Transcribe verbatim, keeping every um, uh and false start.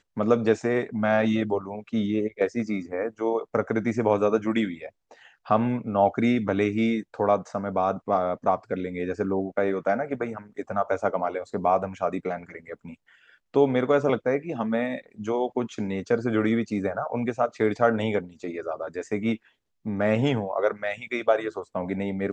मतलब जैसे मैं ये बोलूं कि ये एक ऐसी चीज है जो प्रकृति से बहुत ज्यादा जुड़ी हुई है। हम नौकरी भले ही थोड़ा समय बाद पा- प्राप्त कर लेंगे, जैसे लोगों का ये होता है ना कि भाई हम इतना पैसा कमा लें उसके बाद हम शादी प्लान करेंगे अपनी। तो मेरे को ऐसा लगता है कि हमें जो कुछ नेचर से जुड़ी हुई चीजें हैं ना उनके साथ छेड़छाड़ नहीं करनी चाहिए ज्यादा। जैसे कि मैं ही हूं, अगर मैं ही कई बार ये सोचता हूँ कि नहीं मेरे